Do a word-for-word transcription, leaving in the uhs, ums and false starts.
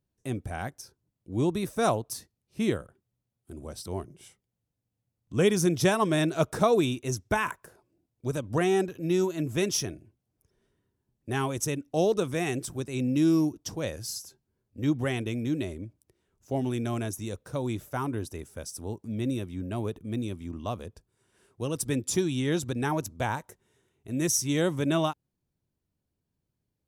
impact will be felt here in West Orange. Ladies and gentlemen, Akoi is back with a brand new invention. Now, it's an old event with a new twist, new branding, new name, formerly known as the Akoi Founders Day Festival. Many of you know it. Many of you love it. Well, it's been two years, but now it's back. And this year, Vanilla